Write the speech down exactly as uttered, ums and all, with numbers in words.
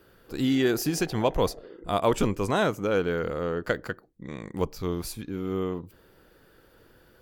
И в связи с этим вопрос. А, а ученые-то знают, да, или как, как вот...